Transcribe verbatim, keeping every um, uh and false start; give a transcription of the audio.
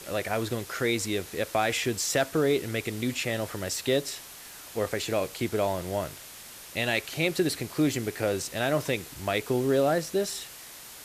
like I was going crazy of if I should separate and make a new channel for my skits, or if I should all keep it all in one. And I came to this conclusion because, and I don't think Michael realized this,